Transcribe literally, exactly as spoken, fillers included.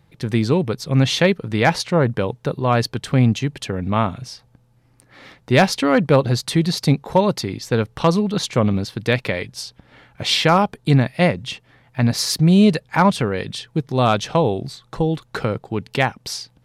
of these orbits on the shape of the asteroid belt that lies between Jupiter and Mars. The asteroid belt has two distinct qualities that have puzzled astronomers for decades: a sharp inner edge and a smeared outer edge with large holes called Kirkwood gaps.